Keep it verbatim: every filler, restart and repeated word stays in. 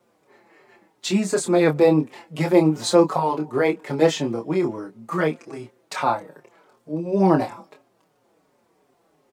Jesus may have been giving the so-called Great Commission, but we were greatly tired, worn out.